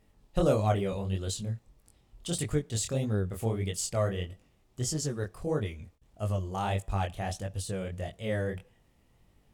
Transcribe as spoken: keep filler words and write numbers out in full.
Hello, audio-only listener. Just a quick disclaimer before we get started. This is a recording of a live podcast episode that aired